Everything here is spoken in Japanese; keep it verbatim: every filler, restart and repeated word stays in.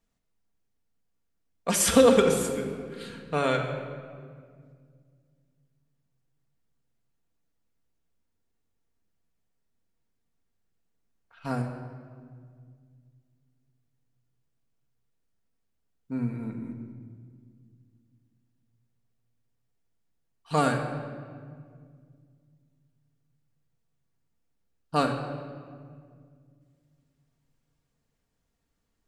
あ、そうですね。はい。はい。うんうんうん。はい。はい。